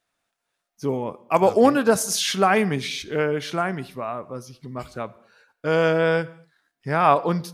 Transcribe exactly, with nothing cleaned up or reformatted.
So, aber okay. ohne, dass es schleimig, äh, schleimig war, was ich gemacht habe. Äh, ja, und